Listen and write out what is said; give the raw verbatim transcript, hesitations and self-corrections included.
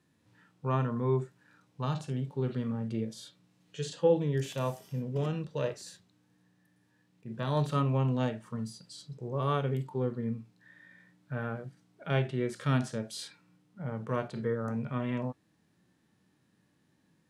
run or move. Lots of equilibrium ideas. Just holding yourself in one place. If you balance on one leg, for instance, a lot of equilibrium uh, ideas, concepts uh, brought to bear on, on analyzing.